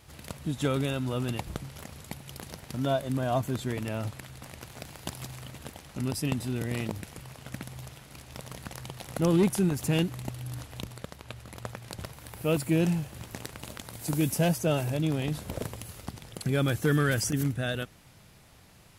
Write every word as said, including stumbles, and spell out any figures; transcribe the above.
Just joking, I'm loving it. I'm not in my office right now. I'm listening to the rain. No leaks in this tent. Feels good. It's a good test uh, anyways. I got my Thermarest sleeping pad up.